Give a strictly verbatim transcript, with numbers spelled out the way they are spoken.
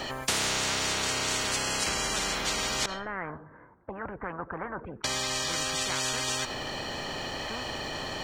online e io ritengo che le notizie verificate